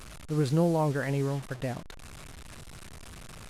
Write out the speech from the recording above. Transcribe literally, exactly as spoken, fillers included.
There was no longer any room for doubt.